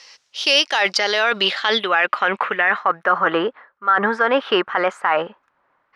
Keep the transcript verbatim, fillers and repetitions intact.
সেই কাৰ্যালয়ৰ বিশাল দুৱাৰখন খোলাৰ শব্দ হলেই মানুহজনে সেইফালে চায়।